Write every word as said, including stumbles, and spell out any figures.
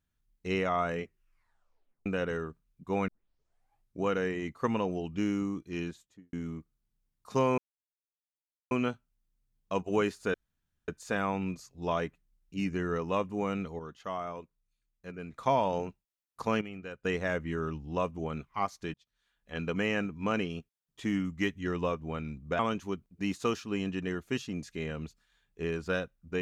A I that are going. What a criminal will do is to clone a voice that, that sounds like either a loved one or a child, and then call claiming that they have your loved one hostage and demand money to get your loved one back. The challenge with these socially engineered phishing scams is that they